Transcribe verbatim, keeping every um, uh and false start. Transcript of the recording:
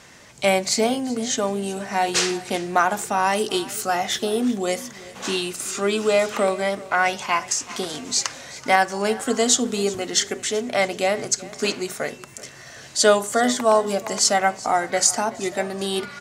And today I'm going to be showing you how you can modify a Flash game with the freeware program iHacks Games. Now the link for this will be in the description, and again, it's completely free. So first of all, we have to set up our desktop. You're going to need